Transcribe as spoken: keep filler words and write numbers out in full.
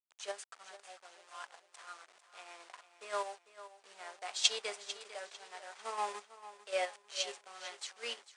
just gonna take a lot of time, and I feel, you know, that she doesn't need to go to another home if she's gonna treat